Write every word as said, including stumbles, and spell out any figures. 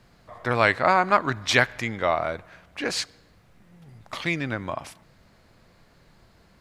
They're like, oh, I'm not rejecting God, I'm just cleaning him up.